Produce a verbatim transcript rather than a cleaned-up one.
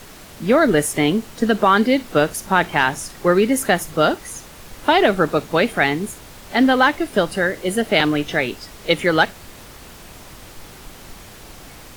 You're listening to the Bonded Books podcast, where we discuss books, fight over book boyfriends, and the lack of filter is a family trait. If you're lucky...